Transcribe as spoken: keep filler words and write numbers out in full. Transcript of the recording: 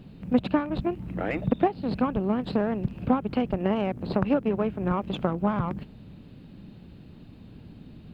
Mister Congressman? Right? The president's gone to lunch, sir, and probably take a nap, so he'll be away from the office for a while.